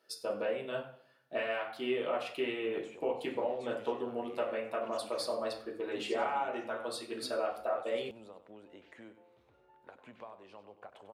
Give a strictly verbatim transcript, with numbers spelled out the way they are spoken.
também, né? É, aqui eu acho que, pô, que bom, né? Todo mundo também está numa situação mais privilegiada e está conseguindo se adaptar bem.